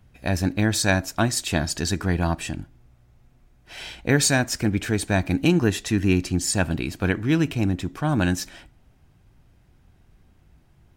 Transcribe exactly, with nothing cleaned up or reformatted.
as an AirSats ice chest is a great option. AirSats can be traced back in English to the eighteen seventies, but it really came into prominence